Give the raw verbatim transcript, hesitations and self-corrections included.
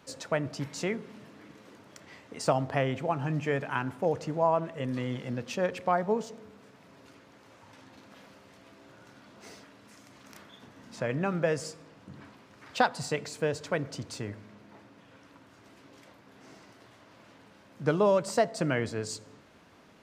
twenty-two. It's on page one hundred forty-one in the, in the church Bibles. So Numbers chapter six, verse twenty-two. The Lord said to Moses,